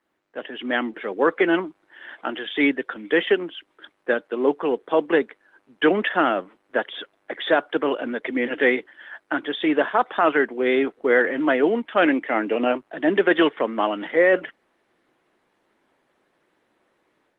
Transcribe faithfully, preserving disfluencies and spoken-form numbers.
that his members are working in, and to see the conditions that the local public don't have that's acceptable in the community, and to see the haphazard way where in my own town in Carndonagh, an individual from Malin Head